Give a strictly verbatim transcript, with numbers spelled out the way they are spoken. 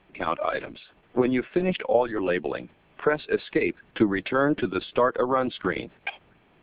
Count items. When you've finished all your labeling, press Escape to return to the Start a Run screen.